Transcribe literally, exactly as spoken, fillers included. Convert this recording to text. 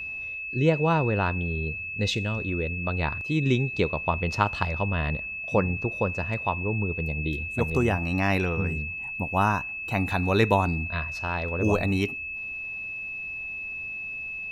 เรียกว่าเวลามี national event บางอย่างที่ลิงก์เกี่ยวกับความเป็นชาติไทยเข้ามาเนี่ยคนทุกคนจะให้ความร่วมมือเป็นอย่างดียกตัวอย่างง่ายๆเลยบอกว่าแข่งขันวอลเลย์บอลอ่าใช่วอลเลย์บอลอันนี้